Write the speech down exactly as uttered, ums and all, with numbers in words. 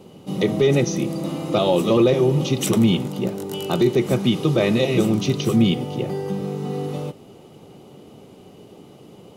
Ebbene sì, Paolo è un ciccio minchia. Avete capito bene, è un ciccio minchia.